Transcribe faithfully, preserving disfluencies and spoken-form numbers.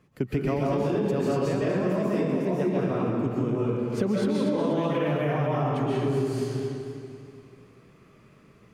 Could pick hold of it, tell us about it. I think that would work. So we sort of